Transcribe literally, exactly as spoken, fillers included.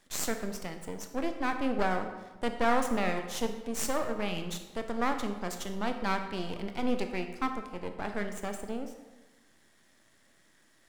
circumstances, would it not be well that Belle's marriage should be so arranged that the lodging question might not be in any degree complicated by her necessities?